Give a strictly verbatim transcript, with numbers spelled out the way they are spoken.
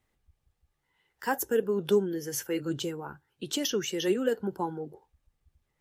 Kacper był dumny ze swojego dzieła i cieszył się, że Julek mu pomógł.